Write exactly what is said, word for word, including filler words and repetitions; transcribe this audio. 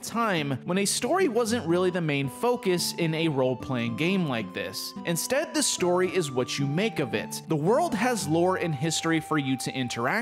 time when a story wasn't really the main focus in a role-playing game like this. Instead, the story is what you make of it. The world has lore and history for you to interact